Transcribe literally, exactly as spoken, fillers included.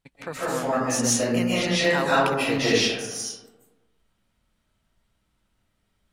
performance in Indian competitions.